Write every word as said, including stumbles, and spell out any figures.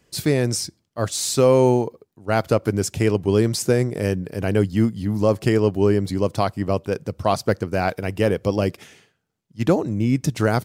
fans are so wrapped up in this Caleb Williams thing. And, and I know you, you love Caleb Williams. You love talking about the, the prospect of that. And I get it, but like, you don't need to draft